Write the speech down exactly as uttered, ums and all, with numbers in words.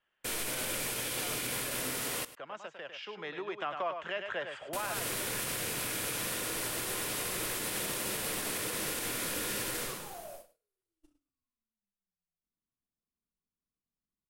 Il commence à faire chaud, mais l'eau est encore très, très froide.